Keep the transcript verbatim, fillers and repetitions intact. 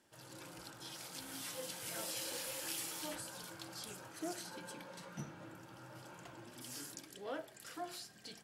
Prostitute. Prostitute. What? Prostitute.